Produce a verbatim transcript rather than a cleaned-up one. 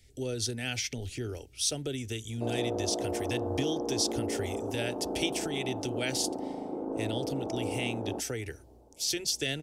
was a national hero, somebody that united this country, that built this country, that patrioted the West and ultimately hanged a traitor. Since then,